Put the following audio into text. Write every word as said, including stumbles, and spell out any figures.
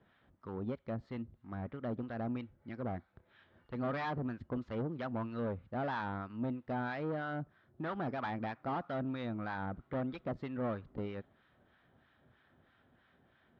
của Zcash mà trước đây chúng ta đã min nha các bạn. Thì ngoài ra thì mình cũng sẽ hướng dẫn mọi người đó là min cái uh, nếu mà các bạn đã có tên miền là trên Zcash rồi thì